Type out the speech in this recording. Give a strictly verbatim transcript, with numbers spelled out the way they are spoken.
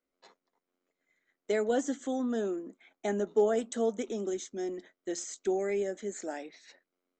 There was a full moon, and the boy told the Englishman the story of his life.